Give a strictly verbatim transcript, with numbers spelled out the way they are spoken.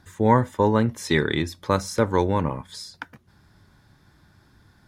Four full-length series plus several one-offs.